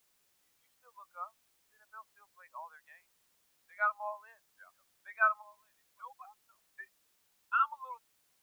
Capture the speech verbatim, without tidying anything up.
You still look up, the N F L still played all their games. They got them all in. Yeah. They got them all in. Nobody. I'm a little